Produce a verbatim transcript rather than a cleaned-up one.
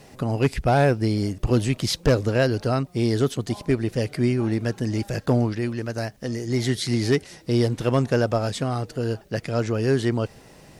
On récupère des produits qui se perdraient à l'automne et les autres sont équipés pour les faire cuire ou les mettre, les faire congeler ou les mettre à, les, les utiliser. Et il y a une très bonne collaboration entre la Carotte Joyeuse et moi.